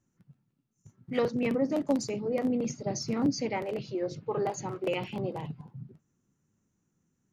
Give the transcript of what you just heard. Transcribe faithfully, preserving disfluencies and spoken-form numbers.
Los miembros del Consejo de Administración serán elegidos por la Asamblea General.